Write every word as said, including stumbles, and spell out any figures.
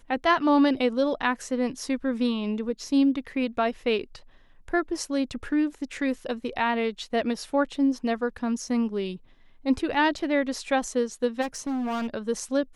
At that moment a little accident supervened which seemed decreed by fate, purposely to prove the truth of the adage that misfortunes never come singly, and to add to their distresses the vexing one of the slip